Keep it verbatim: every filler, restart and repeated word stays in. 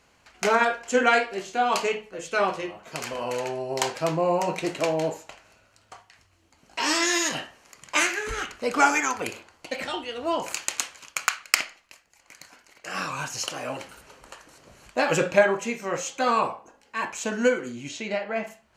No, too late. They started. They started. Oh, come on, come on, kick off. Ah, ah, they're growing on me. I can't get them off. Oh, I have to stay on. That was a penalty for a start. Absolutely. You see that, ref?